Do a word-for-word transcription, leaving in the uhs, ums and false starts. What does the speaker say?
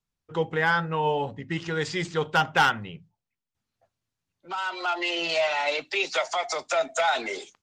Il compleanno di Picchio De Sisti, ottanta anni. Mamma mia, e Picchio ha fatto ottanta anni.